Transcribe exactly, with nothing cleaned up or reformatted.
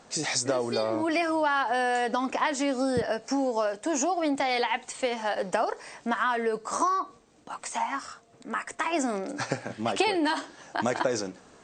واللي هو دونك الجيري بور توجور وانت لعبت فيه الدور مع لو غران بوكسور مايك تايسون. احكي لنا. مايك تايسون